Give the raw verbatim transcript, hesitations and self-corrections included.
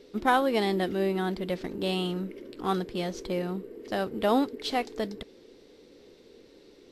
I'm probably gonna end up moving on to a different game on the P S two. So don't check the door.